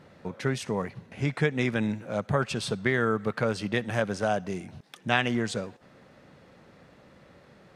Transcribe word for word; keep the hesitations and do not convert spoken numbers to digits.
Well, true story. He couldn't even uh, purchase a beer because he didn't have his I D. ninety years old.